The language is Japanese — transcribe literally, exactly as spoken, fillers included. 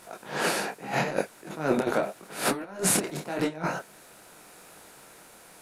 えー、まあなんかフランス、イタリア